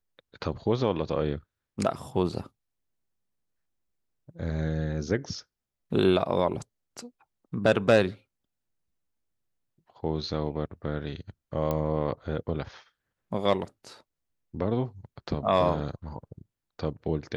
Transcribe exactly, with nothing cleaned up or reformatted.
طب خوذة ولا طاقية؟ لا، خوذة. آه زجز. لا، غلط. بربري. خوذة وبربري. اه آه، ألف. غلط. برضو. طب اه. آه ما هو- طب قول